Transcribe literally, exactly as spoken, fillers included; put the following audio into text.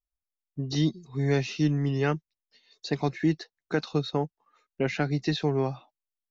dix rue Achille Millien, cinquante-huit, quatre cents, La Charité-sur-Loire